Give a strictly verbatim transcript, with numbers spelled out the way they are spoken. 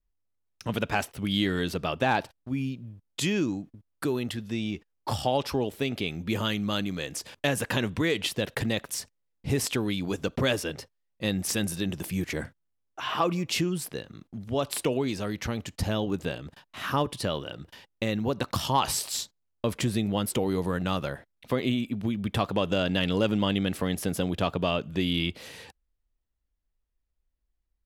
over the past three years about that, we do go into the cultural thinking behind monuments as a kind of bridge that connects history with the present and sends it into the future. How do you choose them? What stories are you trying to tell with them? How to tell them? And what the costs of choosing one story over another? For we, we talk about the nine eleven monument, for instance, and we talk about the